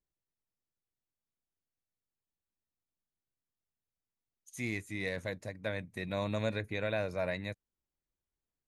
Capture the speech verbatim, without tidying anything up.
Sí, sí, efa- exactamente. No, no me refiero a las arañas.